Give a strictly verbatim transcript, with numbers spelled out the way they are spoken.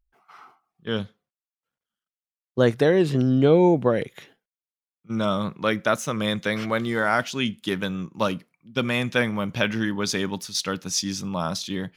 Yeah. Like, there is no break. No, like, that's the main thing. When you're actually given, like, the main thing when Pedri was able to start the season last year